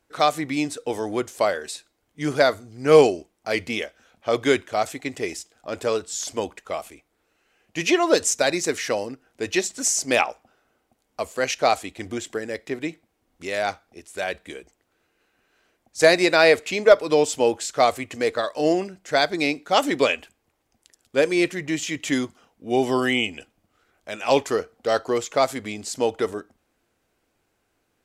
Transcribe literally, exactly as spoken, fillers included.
Coffee beans over wood fires. You have no idea how good coffee can taste until it's smoked coffee. Did you know that studies have shown that just the smell of fresh coffee can boost brain activity? Yeah, it's that good. Sandy and I have teamed up with Old Smokes Coffee to make our own Trapping Incorporated coffee blend. Let me introduce you to Wolverine, an ultra dark roast coffee bean smoked over